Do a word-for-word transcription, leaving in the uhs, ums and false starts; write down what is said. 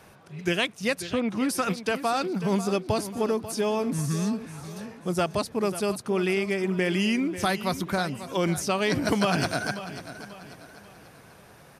direkt jetzt schon Grüße an Stefan, unsere Postproduktions... Mhm. Unser Postproduktionskollege in Berlin. Zeig, was du kannst. Und sorry, nochmal.